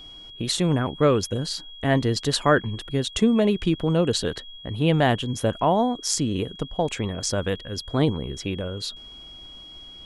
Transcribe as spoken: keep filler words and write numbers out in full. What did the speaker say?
He soon outgrows this, and is disheartened because too many people notice it, and he imagines that all see the paltriness of it as plainly as he does.